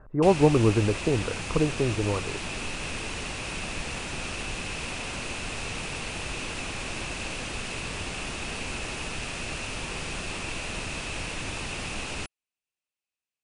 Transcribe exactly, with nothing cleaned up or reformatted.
The old woman was in the chamber, putting things in order.